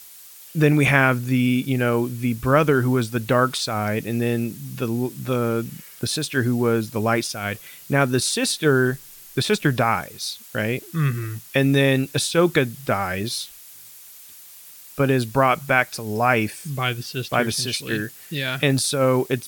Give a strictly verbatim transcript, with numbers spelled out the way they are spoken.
then we have the, you know, the brother who was the dark side, and then the the the sister who was the light side. Now the sister, the sister dies, right? Mm-hmm. And then Ahsoka dies, but is brought back to life by the sister. By the sister, yeah. And so it's